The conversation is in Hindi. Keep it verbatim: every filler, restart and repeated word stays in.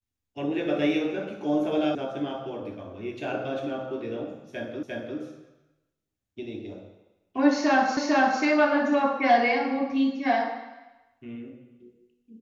और मुझे बताइए मतलब कि कौन सा वाला हिसाब से मैं आपको और दिखाऊंगा। ये चार पांच मैं आपको दे रहा हूँ सैंपल सैंपल्स। ये देखिए आप। और शास्त्री वाला जो आप कह रहे हैं वो ठीक है। हम्म।